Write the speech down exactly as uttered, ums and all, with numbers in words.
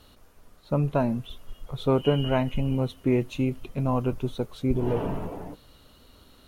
Sometimes, a certain ranking must be achieved in order to succeed a level.